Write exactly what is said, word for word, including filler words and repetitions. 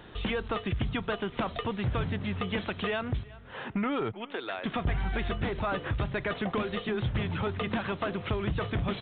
Dass ich Video-Battles hab und ich sollte diese jetzt erklären? Nö, gute Line. Du verwechselst mich mit PayPal, was ja ganz schön goldig ist. Spiel die Holzgitarre, weil du flowlich auf dem Holz